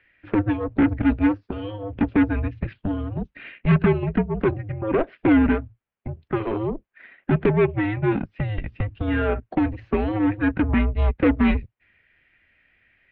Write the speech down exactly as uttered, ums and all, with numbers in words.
fazer uma pós-graduação, tô fazendo esses planos, e eu tenho muita vontade de morar fora. Então, eu estava vendo se, se tinha condições, né, também de talvez